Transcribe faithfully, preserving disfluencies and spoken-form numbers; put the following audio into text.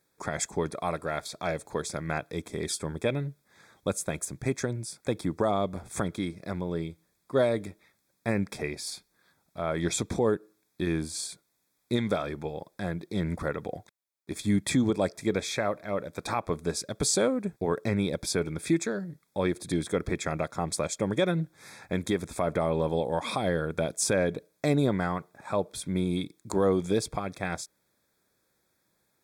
Crash Chords Autographs. I, of course, am Matt, a k a. Stormageddon. Let's thank some patrons. Thank you, Rob, Frankie, Emily, Greg, and Case. Uh, your support is invaluable and incredible. If you too would like to get a shout out at the top of this episode or any episode in the future, all you have to do is go to patreon.com slash Stormageddon and give at the five dollars level or higher. That said, any amount helps me grow this podcast